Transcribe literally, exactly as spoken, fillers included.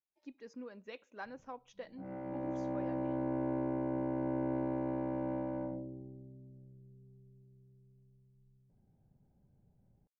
gibt es nur in sechs Landeshauptstädten Berufsfeuerwehren.